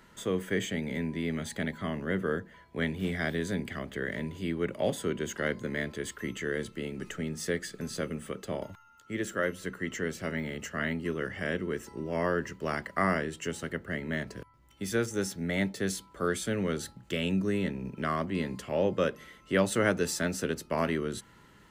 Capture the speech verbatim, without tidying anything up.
also fishing in the Muskenecon River when he had his encounter, and he would also describe the mantis creature as being between six and seven foot tall. He describes the creature as having a triangular head with large black eyes, just like a praying mantis. He says this mantis person was gangly and knobby and tall, but he also had the sense that its body was